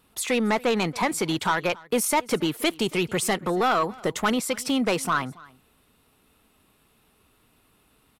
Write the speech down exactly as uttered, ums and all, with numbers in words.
Stream methane intensity target is set to be fifty-three percent below the twenty sixteen baseline.